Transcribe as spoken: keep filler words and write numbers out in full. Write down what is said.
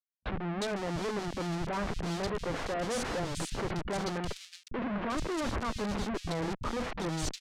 Being known and willing to move out from medical service and the city government is exactly what happened to the early Christians.